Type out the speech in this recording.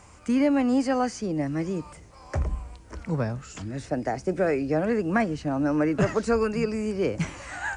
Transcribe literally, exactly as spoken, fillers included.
Tira'm anís a la cina, marit. Ho veus? És fantàstic, però jo no li dic mai això al meu marit, però potser algun dia li diré.